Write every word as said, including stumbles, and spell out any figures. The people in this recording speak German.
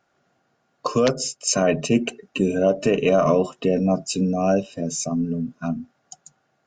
Kurzzeitig gehörte er auch der Nationalversammlung an.